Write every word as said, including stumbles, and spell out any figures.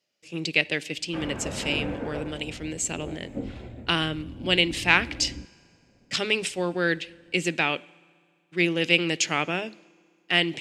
looking to get their fifteen minutes of fame or the money from the settlement, um, when in fact, coming forward is about reliving the trauma and